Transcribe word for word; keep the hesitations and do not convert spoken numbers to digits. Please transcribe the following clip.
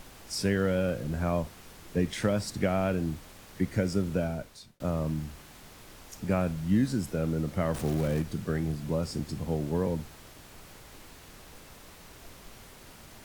Sarah and how they trust God, and because of that, um, God uses them in a powerful way to bring his blessing to the whole world.